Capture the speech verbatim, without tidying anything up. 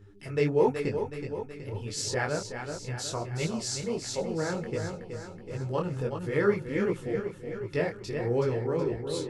And they woke him, and he sat up and saw many snakes all around him, and one of them very beautiful, decked in royal robes.